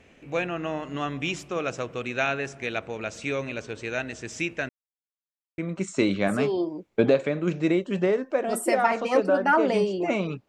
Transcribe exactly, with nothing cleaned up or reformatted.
Bueno, no, no han visto las autoridades que la población y la sociedad necesitan. Que seja, né? Sim. Eu defendo os direitos dele perante Você a vai sociedade dentro da que lei. A gente tem.